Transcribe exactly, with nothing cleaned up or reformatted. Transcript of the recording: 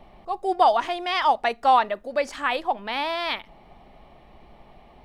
ก็กูบอกว่าให้แม่ออกไปก่อนเดี๋ยวกูไปใช้ของแม่